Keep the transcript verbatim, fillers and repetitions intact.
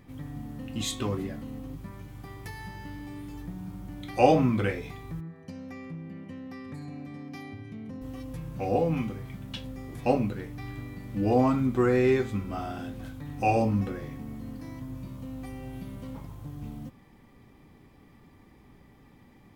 Historia. Hombre. Hombre. Hombre. One brave man. Hombre.